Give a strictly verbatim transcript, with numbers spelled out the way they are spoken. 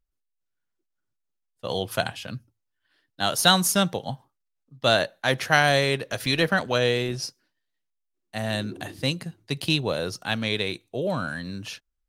The old-fashioned. Now, it sounds simple, but I tried a few different ways, and I think the key was I made a orange